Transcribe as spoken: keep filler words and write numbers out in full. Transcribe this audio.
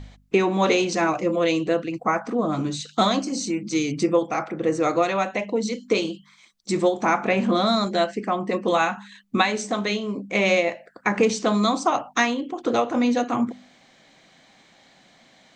Eu morei já, eu morei em Dublin quatro anos. Antes de, de, de voltar para o Brasil agora, eu até cogitei de voltar para a Irlanda, ficar um tempo lá, mas também é, a questão não só aí em Portugal também já está um